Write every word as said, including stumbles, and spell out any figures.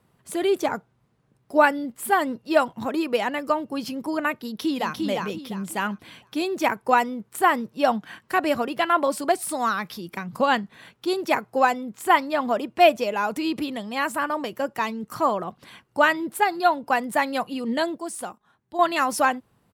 所以你食关赞用，互你袂安尼讲规身躯敢若机器人，袂袂轻松。紧食关赞用，较袂互你敢若无事要散去共款。紧食关赞用，互你爬一个楼梯，披两领衫拢袂阁艰苦咯。关赞用，关赞用有软骨素、玻尿酸。